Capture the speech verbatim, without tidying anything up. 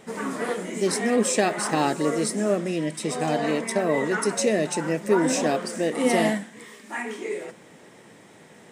There's no shops hardly, there's no amenities hardly at all. It's a church and there are a few shops, but... Yeah. Uh, Thank you.